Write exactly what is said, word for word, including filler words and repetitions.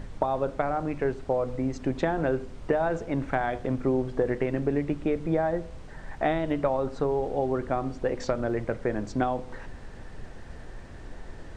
power parameters for these two channels does in fact improves the retainability K P Is, and it also overcomes the external interference. Now